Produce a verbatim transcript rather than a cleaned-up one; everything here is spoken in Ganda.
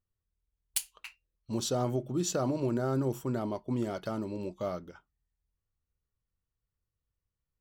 musanvu kubisaamu munaana ofuna amakumi ataano mu mukaaga.